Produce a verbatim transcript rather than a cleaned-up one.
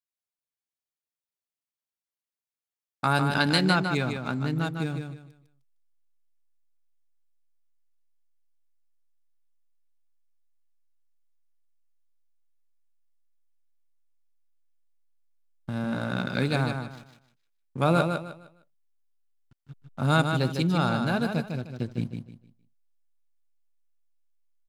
An annen ne yapıyor? Annen ne yapıyor? Ha, öyle ha. Valla. Aha platin var. Nerede taktılar platin?